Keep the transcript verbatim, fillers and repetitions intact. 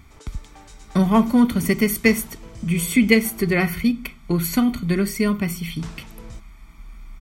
On rencontre cette espèce du sud-est de l'Afrique au centre de l'océan Pacifique.